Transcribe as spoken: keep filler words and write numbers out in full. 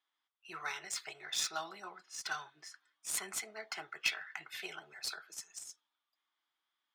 He ran his finger slowly over the stones, sensing their temperature and feeling their surfaces.